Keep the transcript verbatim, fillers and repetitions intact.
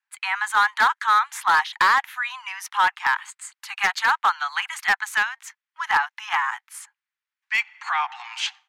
It's amazon.com slash ad-free news podcasts to catch up on the latest episodes without the ads. Big problems.